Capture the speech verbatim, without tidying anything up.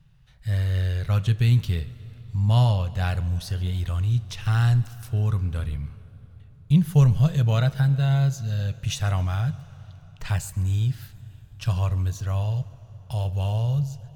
راجع به این که ما در موسیقی ایرانی چند فرم داریم. این فرم ها عبارتند از پیشترآمد، تصنیف، چهار مضراب، آواز